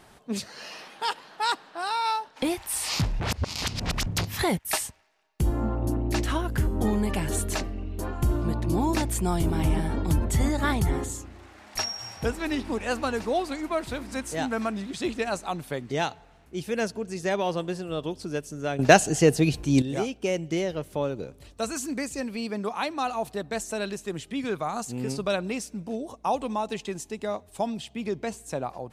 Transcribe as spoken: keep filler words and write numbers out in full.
It's Fritz. Talk ohne Gast. Mit Moritz Neumeier und Till Reiners. Das finde ich gut. Erstmal eine große Überschrift sitzen, ja. Wenn man die Geschichte erst anfängt. Ja, ich finde das gut, sich selber auch so ein bisschen unter Druck zu setzen und sagen, das ist jetzt wirklich die legendäre Folge. Das ist ein bisschen wie, wenn du einmal auf der Bestsellerliste im Spiegel warst, mhm. kriegst du bei deinem nächsten Buch automatisch den Sticker vom Spiegel Bestseller-Autor.